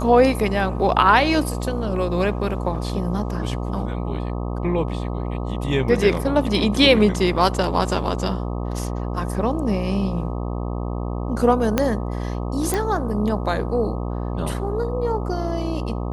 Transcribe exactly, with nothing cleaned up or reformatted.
거의 그냥 뭐 아이유 수준으로 노래 부를 것 같기는 하다. 오십구 분은 어. 뭐 이제 클럽이지, 이게 이디엠을. 그지, 클럽이지, 이디엠이지. 맞아, 맞아, 맞아. 아, 그렇네. 그러면은 이상한 능력 말고 어. 초능력이